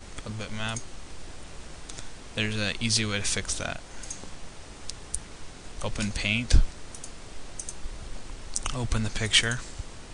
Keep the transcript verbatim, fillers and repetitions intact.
a bitmap. There's an easy way to fix that. Open Paint, open the picture,